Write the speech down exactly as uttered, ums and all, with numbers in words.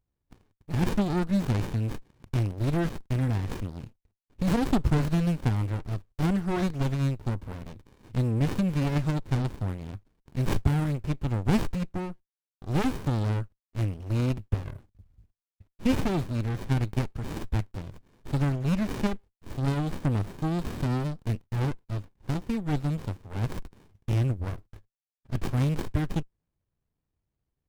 national organizations, and leaders internationally. He's also president and founder of Unhurried Living Incorporated in Mission Viejo, California, inspiring people to rest deeper, live fuller, and lead better. He shows leaders how to get perspective so their leadership flows from a full soul and out of healthy rhythms of rest and work. A trained spiritual